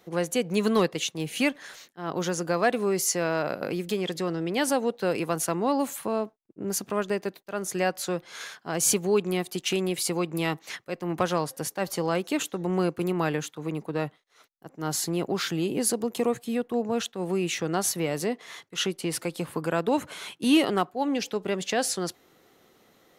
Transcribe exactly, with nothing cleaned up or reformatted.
гвоздя, дневной, точнее, эфир. А, Уже заговариваюсь. А, Евгений Родионов меня зовут, а, Иван Самойлов а, м, сопровождает эту трансляцию а, сегодня, в течение всего дня. Поэтому, пожалуйста, ставьте лайки, чтобы мы понимали, что вы никуда от нас не ушли из-за блокировки Ютуба, что вы еще на связи. Пишите, из каких вы городов. И напомню, что прямо сейчас у нас